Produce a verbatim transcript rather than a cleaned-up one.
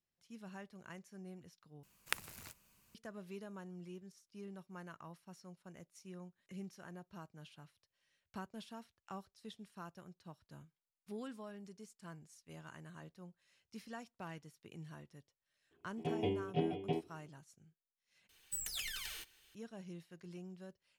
Aktive Haltung einzunehmen ist groß. Ich aber weder meinem Lebensstil noch meiner Auffassung von Erziehung hin zu einer Partnerschaft. Partnerschaft auch zwischen Vater und Tochter. Wohlwollende Distanz wäre eine Haltung, die vielleicht beides beinhaltet. Anteilnahme und Freilassen. Ihrer Hilfe gelingen wird,